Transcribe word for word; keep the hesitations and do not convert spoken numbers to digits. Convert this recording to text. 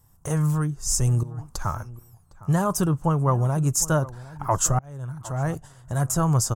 every single time. Now to the point where when I get stuck, I'll try it and I try it and I tell myself,